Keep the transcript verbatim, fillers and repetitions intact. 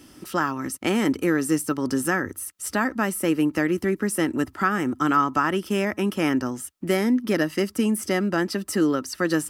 flowers, and irresistible desserts. Start by saving thirty-three percent with Prime on all body care and candles. Then get a fifteen stem bunch of tulips for just